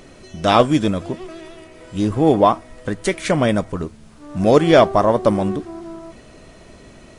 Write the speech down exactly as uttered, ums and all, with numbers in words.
దావీదునకు యెహోవా ప్రత్యక్షమైనప్పుడు మోరియా పర్వతమందు